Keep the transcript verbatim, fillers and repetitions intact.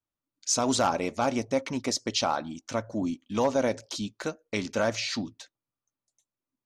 Sa usare varie tecniche speciali tra cui l'overhead kick e il drive shoot.